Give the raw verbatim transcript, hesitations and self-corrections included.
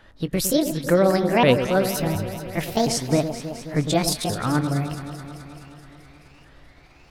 He perceives the girl in gray very close to him, her face lit, her gesture onward.